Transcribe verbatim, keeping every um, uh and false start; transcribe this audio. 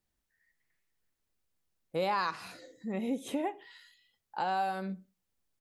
Ja, weet je. Um,